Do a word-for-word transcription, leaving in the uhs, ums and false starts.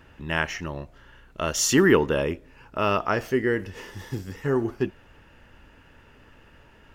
National uh, Cereal Day, uh, I figured there would